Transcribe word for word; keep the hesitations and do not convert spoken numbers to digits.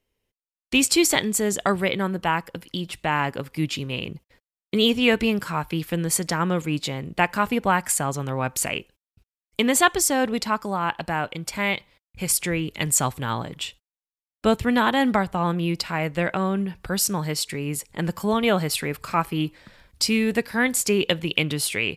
These two sentences are written on the back of each bag of Gucci Mane, an Ethiopian coffee from the Sidamo region that Coffee Black sells on their website. In this episode, we talk a lot about intent, history, and self-knowledge. Both Renata and Bartholomew tie their own personal histories and the colonial history of coffee to the current state of the industry,